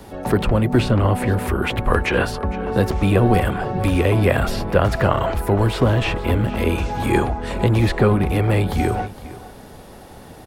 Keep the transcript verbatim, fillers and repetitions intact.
for twenty percent off your first purchase. That's B-O-M-V-A-S dot com forward slash M-A-U and use code M A U.